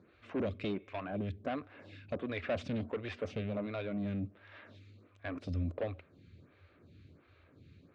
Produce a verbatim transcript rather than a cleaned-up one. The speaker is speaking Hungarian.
fura kép van előttem. Ha tudnék festeni, akkor biztos, hogy valami nagyon ilyen, nem tudom, komp